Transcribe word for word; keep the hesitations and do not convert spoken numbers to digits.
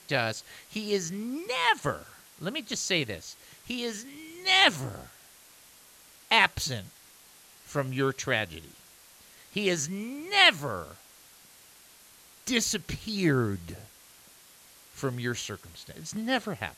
does, he is never, let me just say this, he is never absent from your tragedy. He has never disappeared from your circumstance. It's never happened.